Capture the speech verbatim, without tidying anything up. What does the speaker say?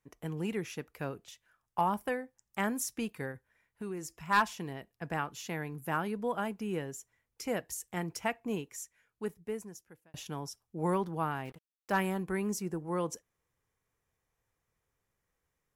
and leadership coach, author, and speaker who is passionate about sharing valuable ideas, tips, and techniques with business professionals worldwide. Diane brings you the world's